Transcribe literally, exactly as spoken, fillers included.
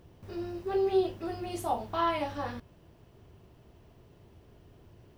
มันมีมันมีสองป้ายอะค่ะ